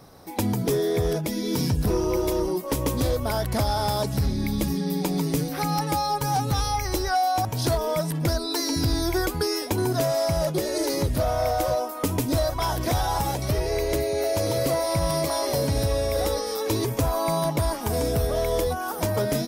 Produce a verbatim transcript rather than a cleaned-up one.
Baby, go, yeah, my kaji. I don't lie, yo. Just believe in me. Baby, go, yeah, my kaji. Before my head, before my head.